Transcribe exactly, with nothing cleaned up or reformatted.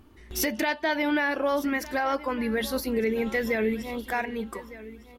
Se trata de un arroz mezclado con diversos ingredientes de origen cárnico.